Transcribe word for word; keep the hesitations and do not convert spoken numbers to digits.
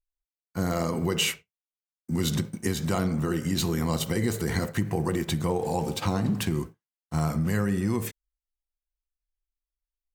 uh, which was is done very easily in Las Vegas. They have people ready to go all the time to uh, marry you if